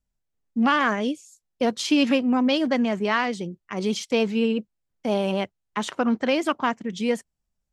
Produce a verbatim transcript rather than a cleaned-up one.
Mas eu tive, no meio da minha viagem, a gente teve, é, acho que foram três ou quatro dias